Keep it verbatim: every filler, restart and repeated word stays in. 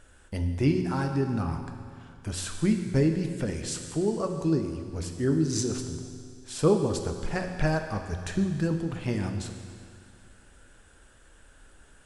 Indeed I did not. The sweet baby face, full of glee, was irresistible. So was the pat-pat of the two dimpled hands